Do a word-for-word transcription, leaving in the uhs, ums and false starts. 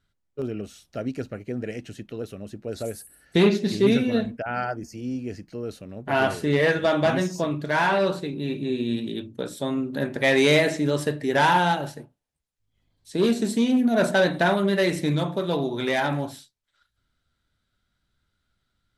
de los tabiques para que queden derechos y todo eso, ¿no? Si puedes, ¿sabes? Sí, sí, sí. Con la mitad y sigues y todo eso, ¿no? Porque así es, van, van es... encontrados y, y, y pues son entre diez y doce tiradas. Sí, sí, sí, nos las aventamos, mira, y si no, pues lo googleamos.